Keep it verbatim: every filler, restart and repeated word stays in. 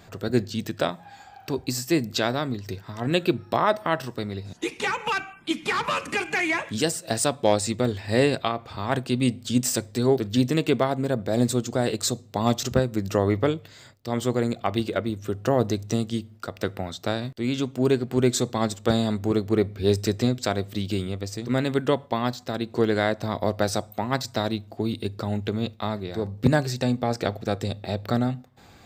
रुपए का जीतता तो इससे ज्यादा मिलते, हारने के बाद आठ रुपए मिले हैं। ये क्या बात ये क्या बात करता है यार? यस, ऐसा पॉसिबल है, आप हार के भी जीत सकते हो। तो जीतने के बाद मेरा बैलेंस हो चुका है एक सौ पाँच रुपए विथड्रॉवेबल। तो हम सो करेंगे अभी के अभी विथड्रॉ, देखते हैं कि कब तक पहुंचता है। तो ये जो पूरे के पूरे एक सौ पाँच रुपए हैं हम पूरे पूरे भेज देते हैं, सारे फ्री के ही हैं पैसे। तो मैंने विथड्रॉ पाँच तारीख को लगाया था और पैसा पाँच तारीख को ही अकाउंट में आ गया। तो बिना किसी टाइम पास के आपको बताते हैं ऐप का नाम।